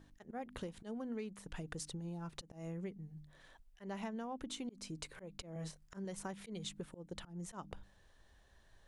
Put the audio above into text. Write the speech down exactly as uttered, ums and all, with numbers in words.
At Radcliffe, no one reads the papers to me after they are written, and I have no opportunity to correct errors unless I finish before the time is up.